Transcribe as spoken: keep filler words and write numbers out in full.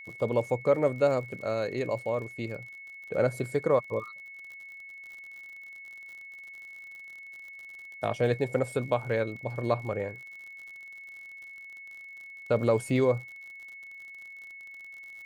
طب لو فكرنا في دهب تبقى ايه الاسعار فيها؟ تبقى نفس الفكره ولا؟ عشان الاتنين في نفس البحر، يا البحر الاحمر يعني. طب لو سيوه؟